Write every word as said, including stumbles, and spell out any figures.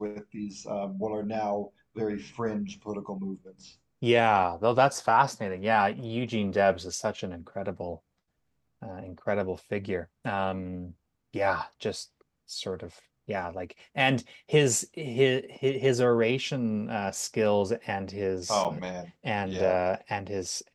with these um, what are now very fringe political movements. Yeah, though that's fascinating. Yeah, Eugene Debs is such an incredible, uh, incredible figure. Um, yeah, just sort of. Yeah, like, and his his his oration uh, skills and his oh man and yeah. uh, and his